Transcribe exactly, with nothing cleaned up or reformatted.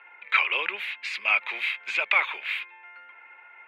kolorów, smaków, zapachów.